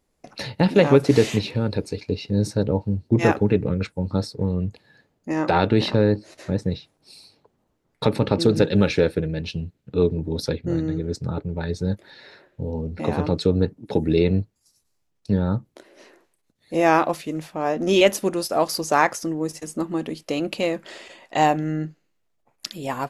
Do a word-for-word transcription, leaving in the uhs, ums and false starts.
Ja, vielleicht Ja, wollte sie das nicht hören tatsächlich. Das ist halt auch ein guter ja, Punkt, den du angesprochen hast. Und ja, dadurch ja. halt, weiß nicht, Konfrontation ist halt Mhm. immer schwer für den Menschen. Irgendwo, sag ich mal, in einer Mhm. gewissen Art und Weise. Und Ja. Konfrontation mit Problemen, ja. Ja, auf jeden Fall. Nee, jetzt, wo du es auch so sagst und wo ich es jetzt nochmal durchdenke, ähm, ja,